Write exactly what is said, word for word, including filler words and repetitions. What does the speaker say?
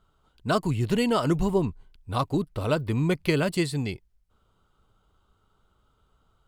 నాకు ఎదురైన అనుభవం నాకు తల దిమ్మెక్కేలా చేసింది.